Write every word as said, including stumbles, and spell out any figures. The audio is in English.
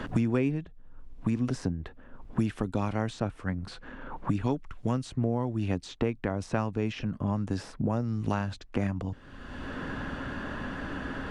We waited, we listened, we forgot our sufferings. We hoped once more we had staked our salvation on this one last gamble.